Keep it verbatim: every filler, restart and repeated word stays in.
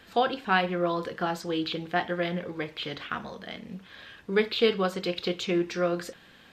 forty-five-year-old Glaswegian veteran Richard Hamilton. Richard was addicted to drugs